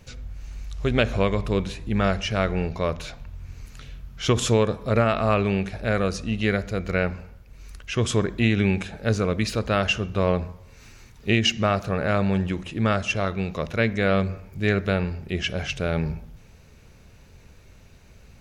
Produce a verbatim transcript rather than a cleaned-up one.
hogy meghallgatod imádságunkat. Sokszor ráállunk erre az ígéretedre, sokszor élünk ezzel a biztatásoddal, és bátran elmondjuk imádságunkat reggel, délben és este.